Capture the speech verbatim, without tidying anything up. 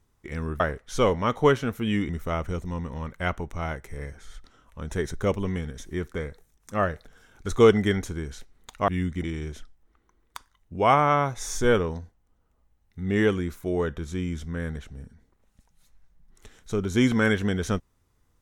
and review. All right, so my question for you, give me five health moment on Apple Podcasts. Only takes a couple of minutes, if that. All right, let's go ahead and get into this. Our review is, why settle merely for disease management? So disease management is something